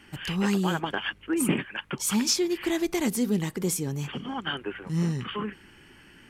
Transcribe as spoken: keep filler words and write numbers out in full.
とはいえまだまだ暑いんだなと。先週に比べたらずいぶん楽ですよね。そうなんですよ、うん、本当そういう